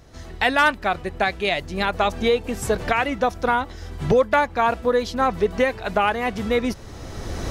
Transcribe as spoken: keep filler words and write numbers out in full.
ਐਲਾਨ ਕਰ ਦਿੱਤਾ ਗਿਆ। जी हाँ, दस दिए कि सरकारी दफ्तर, बोर्डा, कारपोरेशनां, विद्यक अदारियां जिन्ने भी